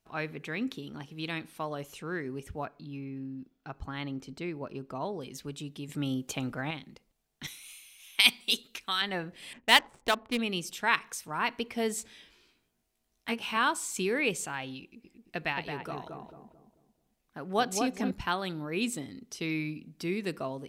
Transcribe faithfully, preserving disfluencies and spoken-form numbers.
over drinking? Like if you don't follow through with what you are planning to do, what your goal is, would you give me ten grand? And he kind of, that stopped him in his tracks, right? Because like how serious are you about, about your goal? Your goal? Like, what's what, your compelling what? reason to do the goal that